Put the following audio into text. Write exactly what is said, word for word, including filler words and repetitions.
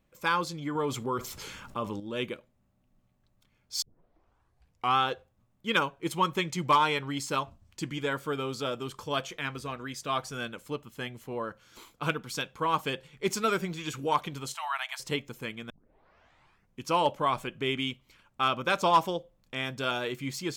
thousand euros worth of Lego. So, uh, you know, it's one thing to buy and resell, to be there for those uh, those clutch Amazon restocks and then flip the thing for one hundred percent profit. It's another thing to just walk into the store and I guess take the thing and then it's all profit, baby. Uh, but that's awful. And uh, if you see a